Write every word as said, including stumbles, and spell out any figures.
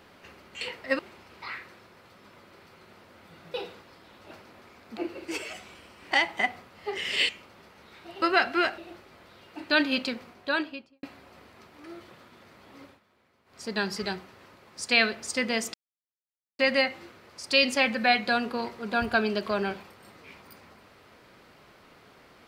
Baba, Baba, don't hit him. Don't hit him. Sit down. Sit down. Stay. Stay there. Stay there. Stay inside the bed. Don't go. Don't come in the corner.